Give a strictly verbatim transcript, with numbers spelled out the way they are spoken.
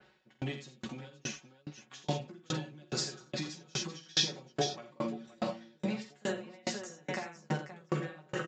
bonitos documentos, documentos que estão permanentemente a ser repetidos, mas depois que chegam um pouco mais ao final. Neste caso, o programa